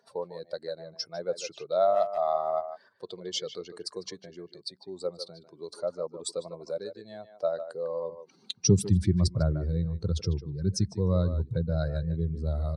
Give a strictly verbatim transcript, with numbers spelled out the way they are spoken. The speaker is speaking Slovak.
Kalifornie, tak ja neviem čo najviac, čo to dá a potom riešia to, že keď skončí ten životný cyklus, zamestnanec budú odchádzať alebo dostáva nové zariadenia, tak čo s tým firma spraví, hej, no teraz čo ho bude recyklovať, ho predá, ja neviem, za